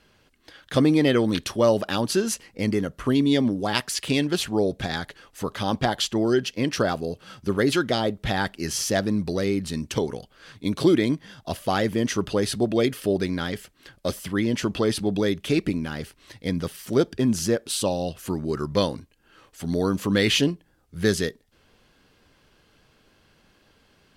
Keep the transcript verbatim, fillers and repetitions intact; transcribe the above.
Coming in at only twelve ounces and in a premium wax canvas roll pack for compact storage and travel, the Razor Guide pack is seven blades in total, including a five inch replaceable blade folding knife, a three inch replaceable blade caping knife, and the flip and zip saw for wood or bone. For more information, visit